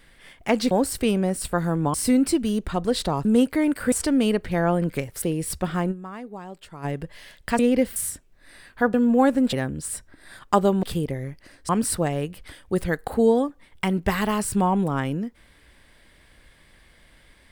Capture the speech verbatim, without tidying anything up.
Educ most famous for her mom, soon-to-be published author, maker and custom-made apparel and gifts based behind My Wild Tribe, creatives. Her more than items, although cater, mom swag with her cool and badass mom line.